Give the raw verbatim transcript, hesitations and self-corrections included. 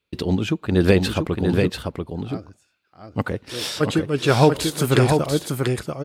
dit onderzoek, in dit wetenschappelijk, in dit wetenschappelijk onderzoek? Ah, ah, Oké. Okay. Wat, okay. wat je hoopt te verrichten uit te verrichten uit.